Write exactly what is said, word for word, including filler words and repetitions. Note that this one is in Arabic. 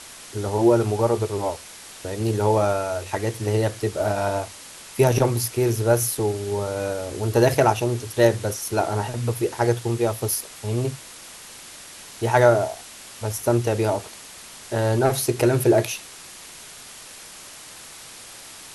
اللي هو لمجرد الرعب، فاهمني؟ اللي هو الحاجات اللي هي بتبقى فيها جامب سكيرز بس و... وانت داخل عشان تترعب بس. لا، انا احب في حاجه تكون فيها قصه، فاهمني؟ دي حاجه بستمتع بيها اكتر. آه، نفس الكلام في الاكشن.